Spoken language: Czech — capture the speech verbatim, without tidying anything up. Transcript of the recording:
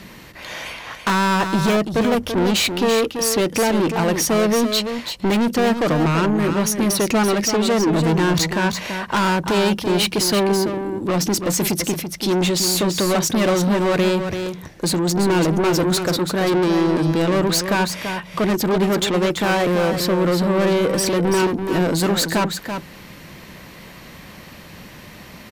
A je podle knížky Světlany Alexejevič, není to jako román, vlastně Světlana Alexejevič je novinářka a ty její knížky jsou vlastně specificky tím, že jsou to vlastně rozhovory s různýma lidma z Ruska, z Ukrajiny, z Běloruska. Konec Rudého člověka jsou rozhovory s lidmi z Ruska.